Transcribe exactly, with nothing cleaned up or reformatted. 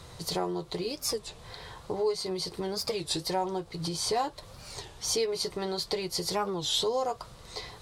равно тридцать. восемьдесят минус тридцать равно пятьдесят. семьдесят минус тридцать равно сорок.